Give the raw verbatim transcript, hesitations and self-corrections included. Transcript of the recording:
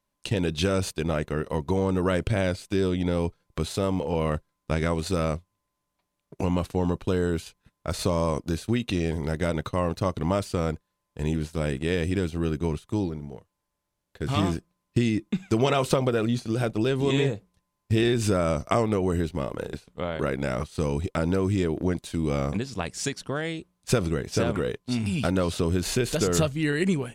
can adjust and like or, or go on the right path still, you know, but some are like I was uh, one of my former players I saw this weekend, and I got in the car and talking to my son, and he was like, yeah, he doesn't really go to school anymore. Because huh? he, the one I was talking about that used to have to live with yeah. me, his, uh, I don't know where his mom is right, right now. So he, I know he had went to. Uh, and this is like sixth grade? Seventh grade, seventh Seven. grade. Mm-hmm. I know, so his sister. That's a tough year anyway.